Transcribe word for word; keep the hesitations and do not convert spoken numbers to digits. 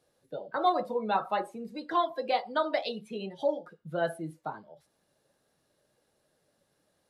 film. And while we're talking about fight scenes, we can't forget number eighteen, Hulk versus Thanos.